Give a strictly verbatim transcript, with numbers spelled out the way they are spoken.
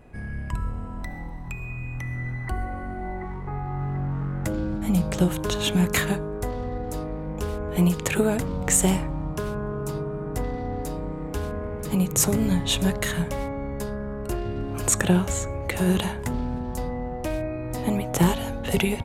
Wenn ich die Luft schmecke, wenn ich die Ruhe sehe, wenn ich die Sonne schmecke und das Gras höre, wenn mich die Erde berührt.